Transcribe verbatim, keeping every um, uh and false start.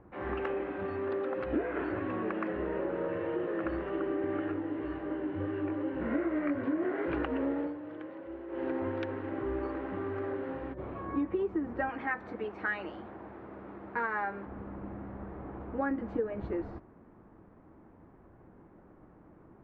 Your pieces don't have to be tiny. Um, one to two inches.